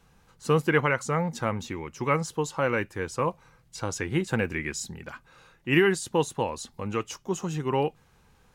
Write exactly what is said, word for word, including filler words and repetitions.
선수들의 활약상 잠시 후 주간 스포츠 하이라이트에서 자세히 전해드리겠습니다. 일요일 스포츠 스포츠 먼저 축구 소식으로